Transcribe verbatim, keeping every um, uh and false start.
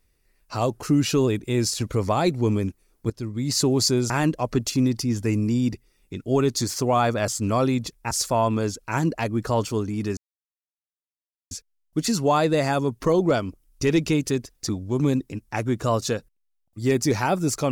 how crucial it is to provide women with the resources and opportunities they need in order to thrive as knowledge, as farmers and agricultural leaders, which is why they have a program dedicated to women in agriculture. Here to have this conversation